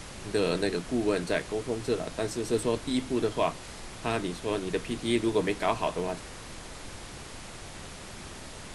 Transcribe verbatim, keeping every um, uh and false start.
的那个顾问在沟通这了。但是是说第一步的话，他你说你的 P T 如果没搞好的话，